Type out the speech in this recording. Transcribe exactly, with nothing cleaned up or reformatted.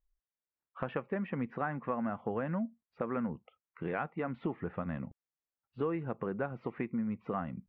חשבתם שמצרים כבר מאחורינו? סבלנות, קריעת ים סוף לפנינו. זוהי הפרידה הסופית ממצרים,